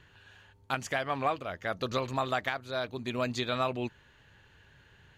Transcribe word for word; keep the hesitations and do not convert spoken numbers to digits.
Ens quedem amb l'altre, que tots els maldecaps eh, continuen girant al voltant